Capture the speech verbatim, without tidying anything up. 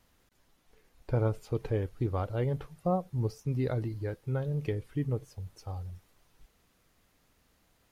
Da das Hotel Privateigentum war, mussten die Alliierten ein Entgelt für die Nutzung zahlen.